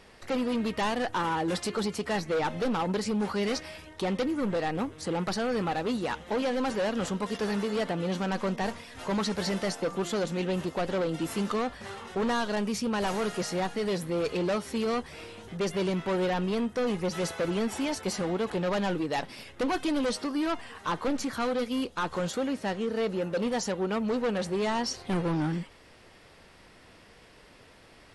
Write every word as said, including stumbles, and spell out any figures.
He querido invitar a los chicos y chicas de Abdema, hombres y mujeres que han tenido un verano, se lo han pasado de maravilla. Hoy, además de darnos un poquito de envidia, también nos van a contar cómo se presenta este curso dos mil veinticuatro veinticinco, una grandísima labor que se hace desde el ocio, desde el empoderamiento y desde experiencias que seguro que no van a olvidar. Tengo aquí en el estudio a Conchi Jauregui, a Consuelo Izaguirre. Bienvenidas, Egunon, muy buenos días. Egunon.